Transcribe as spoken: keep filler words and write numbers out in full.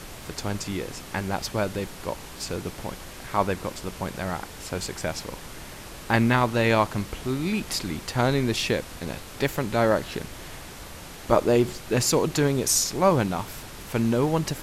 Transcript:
for twenty years, and that's where they've got to the point, how they've got to the point they're at, so successful. And now they are completely turning the ship in a different direction, but they've they're sort of doing it slow enough for no one to